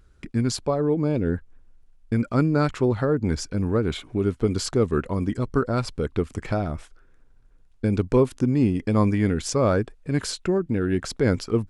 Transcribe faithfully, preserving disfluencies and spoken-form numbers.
in a spiral manner, an unnatural hardness and reddish would have been discovered on the upper aspect of the calf, and above the knee and on the inner side, an extraordinary expanse of